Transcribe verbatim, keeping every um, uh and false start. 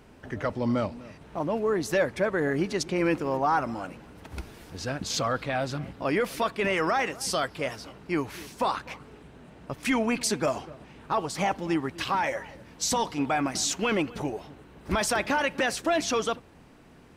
A couple of mil. Oh, no worries there. Trevor here, he just came into a lot of money. Is that sarcasm? Oh, you're fucking A right at sarcasm. You fuck. A few weeks ago, I was happily retired, sulking by my swimming pool. And my psychotic best friend shows up